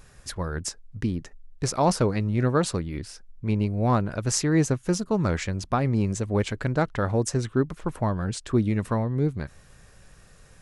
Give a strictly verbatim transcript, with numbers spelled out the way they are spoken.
These words, beat, is also in universal use, meaning one of a series of physical motions by means of which a conductor holds his group of performers to a uniform movement.